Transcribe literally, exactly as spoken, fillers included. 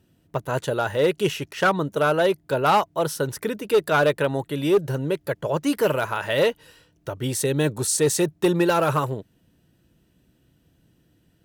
पता चला है कि शिक्षा मंत्रालय कला और संस्कृति के कार्यक्रमों के लिए धन में कटौती कर रहा है, तभी से मैं गुस्से से तिलमिला रहा हूँ।